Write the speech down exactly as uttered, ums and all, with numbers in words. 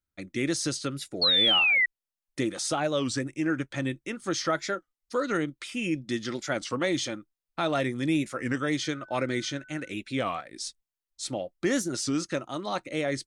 data systems for A I. Data silos and interdependent infrastructure further impede digital transformation, highlighting the need for integration, automation, and A P Is. Small businesses can unlock A I's